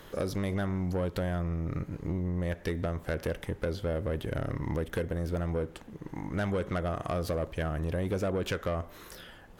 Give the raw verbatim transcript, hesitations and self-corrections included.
az még nem volt olyan mértékben feltérképezve, vagy, vagy körbenézve nem volt, nem volt meg az alapja annyira. Igazából csak a